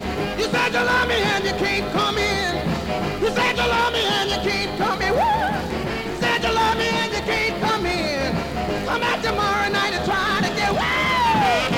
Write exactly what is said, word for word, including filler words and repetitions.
You said you love me and you can't come in. You said you love me and you can't come in. You said you love me and you can't come in. Come out tomorrow night and try to get well.